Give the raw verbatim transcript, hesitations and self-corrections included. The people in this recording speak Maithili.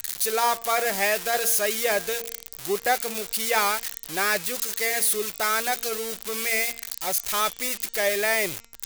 पिछला पर हैदर सैयद गुटक मुखिया नाजुक के सुल्तानक रूप में स्थापित कैलनि।